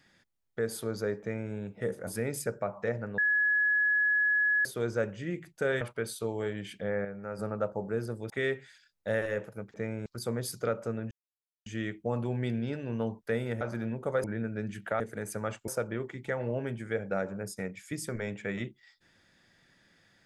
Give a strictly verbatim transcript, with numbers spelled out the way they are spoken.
pessoas aí têm ausência paterna, no... pessoas adictas, pessoas é, na zona da pobreza, porque, é, por exemplo, tem, principalmente se tratando de, de quando um menino não tem, ele nunca vai ser dentro de casa, referência mais para saber o que que é um homem de verdade, né? Assim, é dificilmente aí